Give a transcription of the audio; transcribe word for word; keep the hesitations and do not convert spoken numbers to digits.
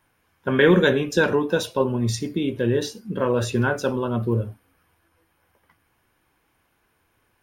També organitza rutes pel municipi i tallers relacionats amb la natura.